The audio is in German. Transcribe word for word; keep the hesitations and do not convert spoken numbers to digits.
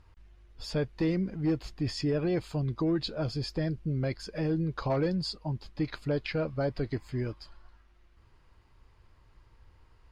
Seitdem wird die Serie von Goulds Assistenten Max Allan Collins und Dick Fletcher weitergeführt.